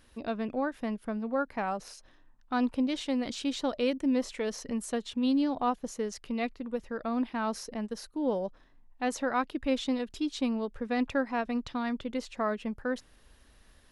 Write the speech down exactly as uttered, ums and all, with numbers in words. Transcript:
of an orphan from the workhouse, on condition that she shall aid the mistress in such menial offices connected with her own house and the school, as her occupation of teaching will prevent her having time to discharge in person.